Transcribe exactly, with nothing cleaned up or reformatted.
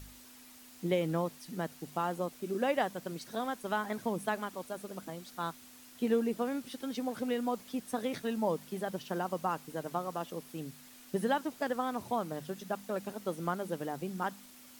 ליהנות מהתקופה הזאת, כאילו לא יודעת, אתה משתחרר מהצבא, אין לך מושג מה אתה רוצה לעשות עם החיים שלך, כאילו לפעמים פשוט אנשים הולכים ללמוד כי צריך ללמוד, כי זה השלב הבא, כי זה הדבר הבא שעושים, וזה לאו דווקא הדבר הנכון, ואני חושבת שדווקא לקחת את הזמן הזה ולהבין מה